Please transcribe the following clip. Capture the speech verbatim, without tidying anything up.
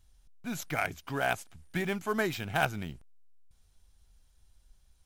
This guy's grasped bit information, hasn't he?